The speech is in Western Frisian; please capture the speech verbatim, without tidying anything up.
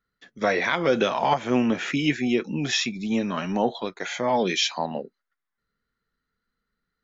Wy hawwe de ôfrûne fiif jier ûndersyk dien nei in mooglike frouljushannel.